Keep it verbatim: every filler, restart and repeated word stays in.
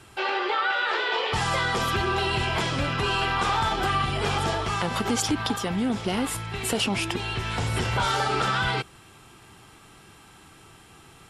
Un protège-slip qui tient mieux en place, ça change tout.